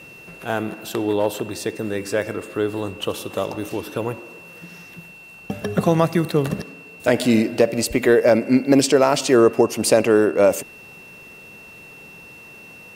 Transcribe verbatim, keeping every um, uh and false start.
Um, so we'll also be seeking the executive approval and trust that that will be forthcoming. I call Matthew O'Toole. Thank you, Deputy Speaker. Um, Minister, last year a report from Centre uh,